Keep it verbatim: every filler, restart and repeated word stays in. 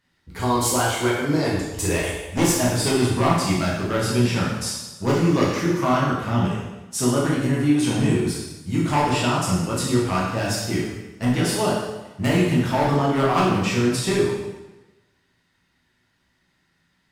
com slash recommend today. This episode is brought to you by Progressive Insurance. Whether you love true crime or comedy, celebrity interviews or news, you call the shots on what's in your podcast queue. And guess what? Now you can call them on your auto insurance too.